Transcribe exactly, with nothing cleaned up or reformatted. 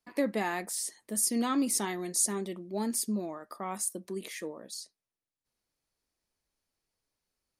their bags, the tsunami sirens sounded once more across the bleak shores.